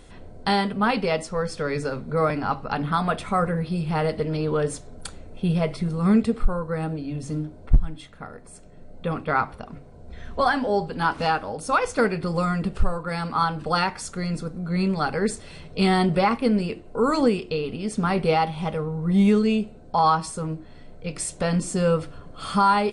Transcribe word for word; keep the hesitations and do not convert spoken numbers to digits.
And my dad's horror stories of growing up and how much harder he had it than me was he had to learn to program using punch cards. Don't drop them. Well, I'm old, but not that old, so I started to learn to program on black screens with green letters, and back in the early eighties, my dad had a really awesome, expensive, high